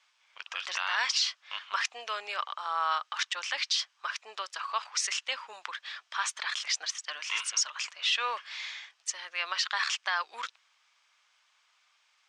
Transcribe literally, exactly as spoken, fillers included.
удирдаач, магтан дууны орчуулагч, магтан дуу зохиох хүсэлтэй хүн бүр пастор ахлагч нарт зориулагдсан сургалт юм шүү. За тэгээ маш гайхалтай үр